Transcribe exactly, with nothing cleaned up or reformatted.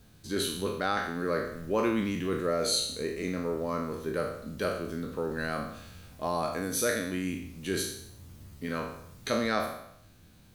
just look back and we're like, what do we need to address? A, a number one, with the depth, depth within the program. Uh, and then secondly, just, you know, coming off